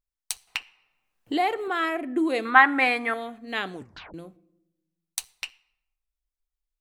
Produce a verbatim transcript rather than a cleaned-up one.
Ler mar dwe mamenyo Nam Otieno